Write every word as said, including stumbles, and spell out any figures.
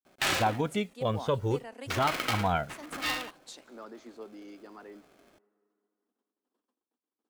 জাগতিক পঞ্চভূত জাত আমাৰ